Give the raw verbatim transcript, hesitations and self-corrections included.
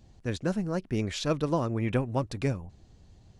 There's nothing like being shoved along when you don't want to go.